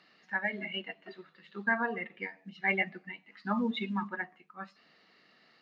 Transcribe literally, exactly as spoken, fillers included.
väljaheidete suhtes tugev allergia, mis väljendub näiteks nohu, silmapõletiku vastu.